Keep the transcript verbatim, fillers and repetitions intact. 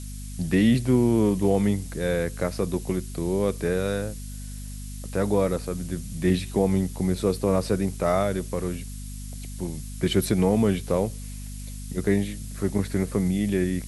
Desde o do homem é, caçador-coletor até, até agora, sabe? De- desde que o homem começou a se tornar sedentário, parou de, tipo, deixou de ser nômade e tal. E o que a gente foi construindo família e